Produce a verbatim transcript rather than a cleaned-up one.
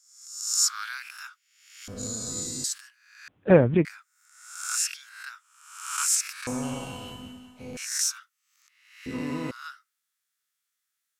Övrig.